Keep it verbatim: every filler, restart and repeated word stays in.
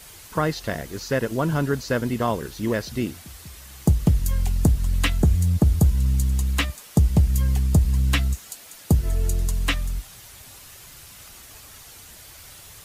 Price tag is set at one hundred seventy dollars U S D.